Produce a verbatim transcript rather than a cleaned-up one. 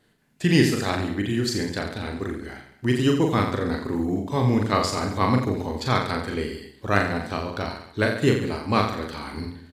ที่นี่สถานีวิทยุเสียงจากทหารเรือวิทยุเพื่อความตระหนักรู้ข้อมูลข่าวสารความมั่นคงของชาติทางทะเลรายงานข่าวอากาศและเทียบเวลามาตรฐาน